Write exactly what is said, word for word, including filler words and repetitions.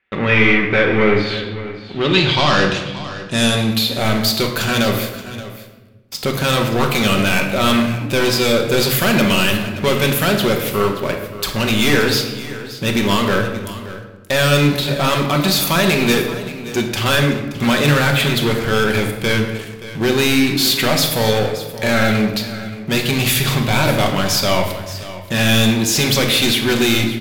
That was really hard, and I'm still kind of still kind of working on that. Um, there's a there's a friend of mine who I've been friends with for like twenty years, maybe longer, and um, I'm just finding that the time my interactions with her have been really stressful and making me feel bad about myself. And it seems like she's really